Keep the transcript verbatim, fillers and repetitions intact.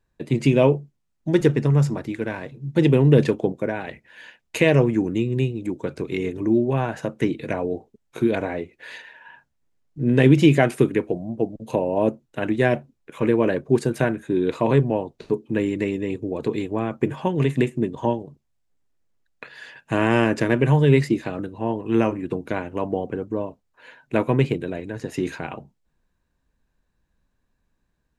แต่จริงๆแล้วไม่จำเป็นต้องนั่งสมาธิก็ได้ไม่จำเป็นต้องเดินจงกรมก็ได้แค่เราอยู่นิ่งๆอยู่กับตัวเองรู้ว่าสติเราคืออะไรในวิธีการฝึกเดี๋ยวผมผมขออนุญาตเขาเรียกว่าอะไรพูดสั้นๆคือเขาให้มองตัวในในในหัวตัวเองว่าเป็นห้องเล็กๆหนึ่งห้อง อ่าจากนั้นเป็นห้องเล็กๆสีขาวหนึ่งห้องเราอยู่ตรงกลางเรามองไปรอบๆเราก็ไม่เห็นอะไรนอกจากสีขาว